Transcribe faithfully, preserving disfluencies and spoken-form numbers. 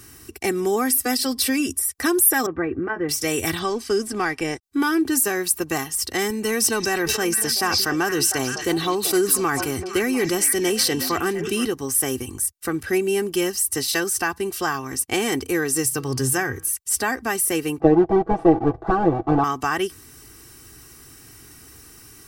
and more special treats. Come celebrate Mother's Day at Whole Foods Market. Mom deserves the best, and there's no better place to shop for Mother's Day than Whole Foods Market. They're your destination for unbeatable savings, from premium gifts to show-stopping flowers and irresistible desserts. Start by saving thirty-three percent with Prime on all body